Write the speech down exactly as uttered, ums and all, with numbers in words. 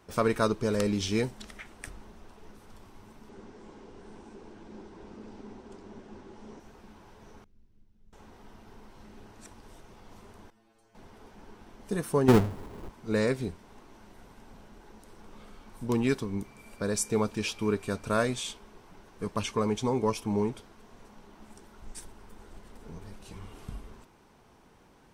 fabricado pela L G. Telefone leve, bonito, parece ter uma textura aqui atrás. Eu particularmente não gosto muito.